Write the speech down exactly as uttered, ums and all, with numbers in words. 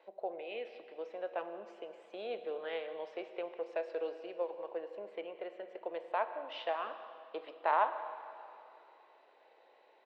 no começo, que você ainda está muito sensível, né? Eu não sei se tem um processo erosivo ou alguma coisa assim, seria interessante você começar com o chá, evitar.